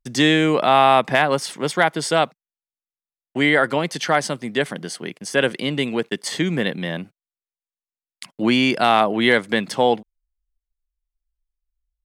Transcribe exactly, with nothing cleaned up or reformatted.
to do, uh, Pat, let's let's wrap this up. We are going to try something different this week. Instead of ending with the two-minute men, we uh, we have been told